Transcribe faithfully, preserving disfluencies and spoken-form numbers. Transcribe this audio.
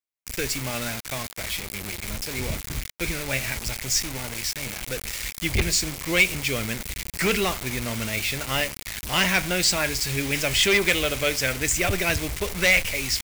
thirty mile an hour car crash every week. And I tell you what, looking at the way it happens, I can see why they say that. But you've given us some great enjoyment. Good luck with your nomination. I I have no side as to who wins. I'm sure you'll get a lot of votes out of this. The other guys will put their case